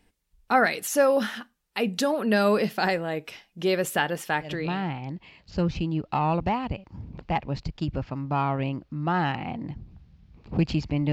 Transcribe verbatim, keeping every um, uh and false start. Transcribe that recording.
All right. So I don't know if I like gave a satisfactory mine, so she knew all about it. That was to keep her from borrowing mine, which he's been doing.